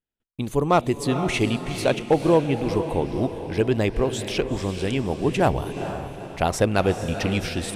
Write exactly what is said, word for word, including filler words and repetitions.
Informatycy musieli pisać ogromnie dużo kodu, żeby najprostsze urządzenie mogło działać. Czasem nawet liczyli wszystkie